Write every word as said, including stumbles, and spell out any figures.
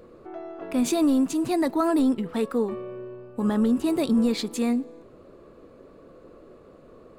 感谢您今天的光临与惠顾，我们明天的营业时间